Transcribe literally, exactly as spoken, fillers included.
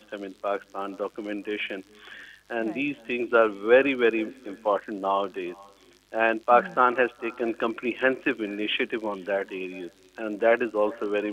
time in Pakistan, documentation. And right. these things are very, very important nowadays. And Pakistan mm-hmm. has taken comprehensive initiative on that area. And that is also very